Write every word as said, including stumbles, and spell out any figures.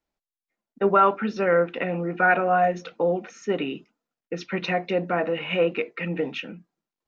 The well-preserved and revitalized Old City is protected by the Hague Convention.